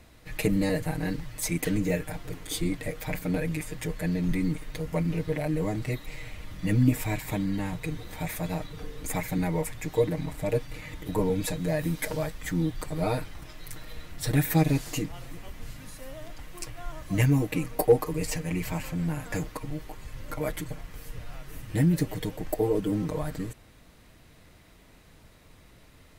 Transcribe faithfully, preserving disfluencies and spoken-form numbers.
كنا لتعنان سيتني جار أبتشي فارفنا رجع في الجوكان ندين توبان ربنا على وانتك نمني فارفنا كن فارفنا فارفنا بافجوكو لما فرت وجابهم سجاري كباشو كبا سنفرت نما وكي كوك بس سجالي فارفنا تاو كبوك كباشو كبا نمي تكو تكو كودون كباشو